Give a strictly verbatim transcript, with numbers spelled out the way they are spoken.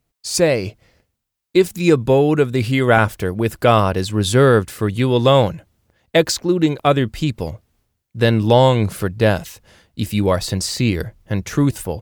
Say, if the abode of the hereafter with God is reserved for you alone, excluding other people, then long for death if you are sincere and truthful